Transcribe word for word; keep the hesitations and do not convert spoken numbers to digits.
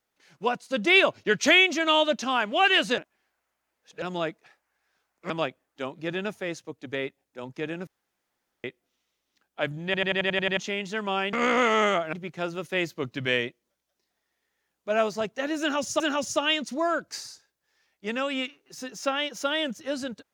What's the deal? You're changing all the time. What is it? And I'm like, I'm like, don't get in a Facebook debate. Don't get in a debate. I've never changed their mind because of a Facebook debate. But I was like, that isn't how, isn't how science works. You know, you, science, science isn't